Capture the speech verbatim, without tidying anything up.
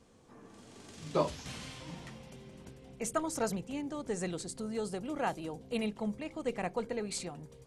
dos. Estamos transmitiendo desde los estudios de Blue Radio en el complejo de Caracol Televisión.